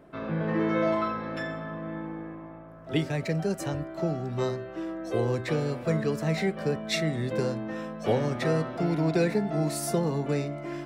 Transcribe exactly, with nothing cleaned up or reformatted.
离开真的残酷吗？或者温柔才是可耻的？或者孤独的人无所谓？